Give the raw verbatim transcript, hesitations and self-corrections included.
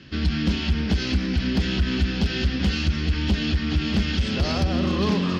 Старуха